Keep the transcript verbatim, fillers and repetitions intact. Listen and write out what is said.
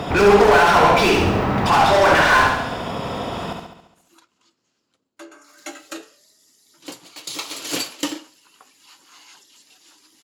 รู้ตัวแล้วค่ะว่าผิดขอโทษนะคะ